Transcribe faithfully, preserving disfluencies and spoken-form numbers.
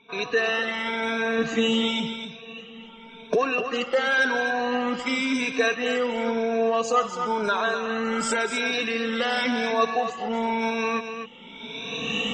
قتال فيه قل قتال فيه كبير وصد عن سبيل الله وكفر